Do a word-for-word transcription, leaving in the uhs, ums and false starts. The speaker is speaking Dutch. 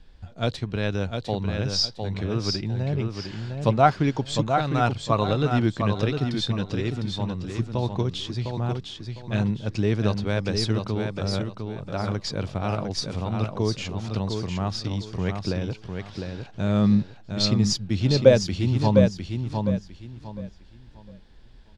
Uitgebreide, uitgebreide dankjewel voor de inleiding. Voor de inleiding. Vandaag wil ik op zoek gaan naar parallellen die we kunnen trekken tussen het leven van een voetbalcoach zeg maar, en het leven dat wij bij Circle uh, dagelijks ervaren als verandercoach of transformatieprojectleider. Um, misschien eens beginnen bij het begin van